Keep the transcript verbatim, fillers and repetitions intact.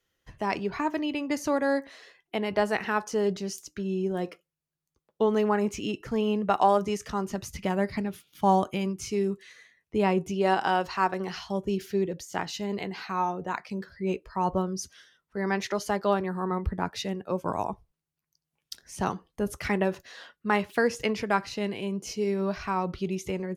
that you have an eating disorder, and it doesn't have to just be like only wanting to eat clean, but all of these concepts together kind of fall into the idea of having a healthy food obsession and how that can create problems for your menstrual cycle and your hormone production overall. So that's kind of my first introduction into how beauty standards